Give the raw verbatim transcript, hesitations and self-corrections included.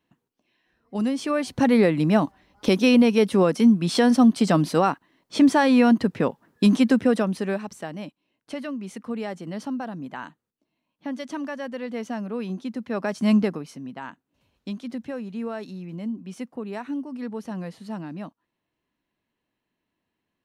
오는 시월 십팔일 열리며 개개인에게 주어진 미션 성취 점수와 심사위원 투표, 인기투표 점수를 합산해 최종 미스코리아진을 선발합니다. 현재 참가자들을 대상으로 인기투표가 진행되고 있습니다. 인기투표 일 위와 이 위는 미스코리아 한국일보상을 수상하며